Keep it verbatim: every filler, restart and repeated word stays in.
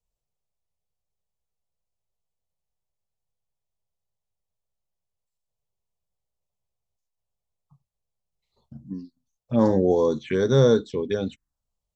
嗯，但我觉得酒店